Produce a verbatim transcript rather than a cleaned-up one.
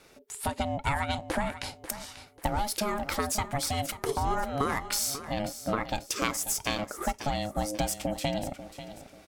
fucking arrogant prick. The Rosetown concept received poor marks in market tests and quickly was discontinued.